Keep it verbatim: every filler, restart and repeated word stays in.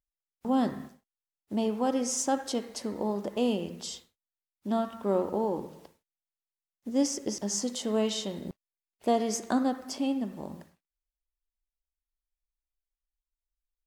one. May what is subject to old age not grow old. This is a situation that is unobtainable.